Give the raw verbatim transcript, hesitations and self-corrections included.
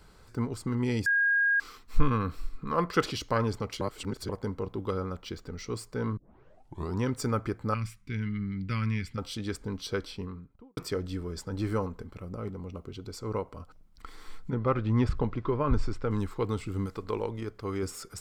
W tym ósmym miejscu. Hmm. No, przed Hiszpanię na trzydziestym, Portugalia na trzydziestym szóstym, Niemcy na piętnastym, Dania jest na trzydziestym trzecim, Turcja o dziwo jest na dziewiątym, prawda? Ile można powiedzieć, że to jest Europa. Najbardziej nieskomplikowany system, nie wchodząc już w metodologię, to jest